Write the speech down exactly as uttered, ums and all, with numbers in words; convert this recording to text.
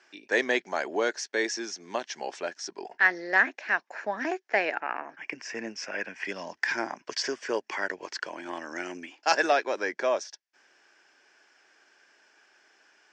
They make my workspaces much more flexible. I like how quiet they are. I can sit inside and feel all calm, but still feel part of what's going on around me. I like what they cost.